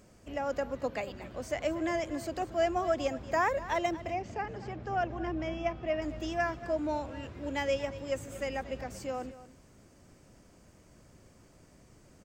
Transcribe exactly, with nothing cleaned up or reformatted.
Y la otra por cocaína. O sea, es una de, nosotros podemos orientar a la empresa, ¿no es cierto?, algunas medidas preventivas, como una de ellas pudiese ser la aplicación